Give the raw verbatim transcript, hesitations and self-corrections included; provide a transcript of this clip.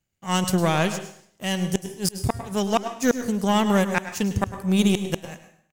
entourage, and this is part of the larger conglomerate Action Park Media that